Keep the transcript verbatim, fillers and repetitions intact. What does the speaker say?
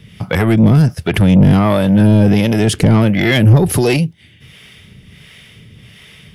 every month between now and uh, the end of this calendar year, and hopefully